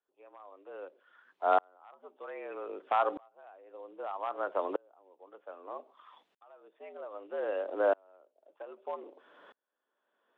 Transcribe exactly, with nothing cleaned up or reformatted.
முக்கியமாக வந்து அரசு துறைகள் சார்பாக இதை வந்து அவேர்னஸை வந்து அவங்க கொண்டு செல்லணும். பல விஷயங்களை வந்து இந்த செல்போன்